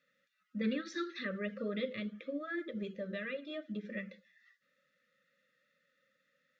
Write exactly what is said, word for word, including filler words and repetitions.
The New South have recorded and toured with a variety of different